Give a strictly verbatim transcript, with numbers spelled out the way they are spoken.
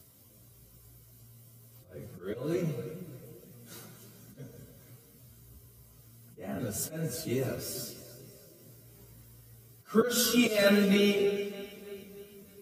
Like, really? Yeah, in a sense, yes. Christianity